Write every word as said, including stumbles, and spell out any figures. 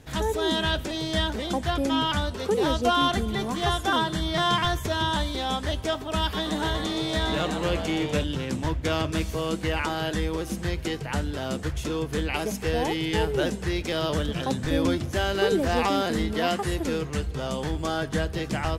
قدم كل جديد وحصري. عسى ايامك افرح الهنيه يا الرقيب اللي مقامك فوق عالي واسمك تعلى بكشوف العسكريه بالثقه والعلم واجزال الفعالي جاتك الرتبه وما جاتك عطيه